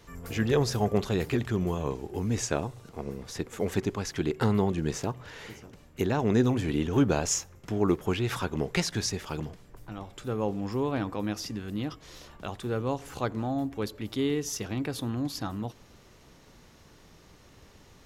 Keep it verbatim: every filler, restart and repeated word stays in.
Julien, on s'est rencontrés il y a quelques mois au, au Messa. On, on fêtait presque les un an du Messa. Et là, on est dans le Vieux-Lille, rue Basse, pour le projet Fragment. Qu'est-ce que c'est Fragment ? Alors tout d'abord bonjour et encore merci de venir. Alors tout d'abord Fragment, pour expliquer, c'est rien qu'à son nom, c'est un morceau.